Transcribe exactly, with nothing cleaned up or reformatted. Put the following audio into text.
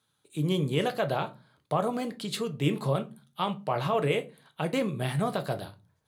ᱤᱧᱤᱧ ᱧᱮᱞ ᱟᱠᱟᱫᱟ ᱯᱟᱨᱚᱢᱮᱱ ᱠᱤᱪᱷᱩ ᱫᱤᱱ ᱠᱷᱚᱱ ᱟᱢ ᱯᱟᱲᱦᱟᱣ ᱨᱮ ᱟᱹᱰᱤᱢ ᱢᱮᱦᱱᱚᱛ ᱟᱠᱟᱫᱟ ᱾